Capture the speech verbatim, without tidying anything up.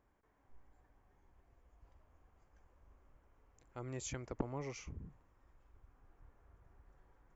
а мне с чем то поможешь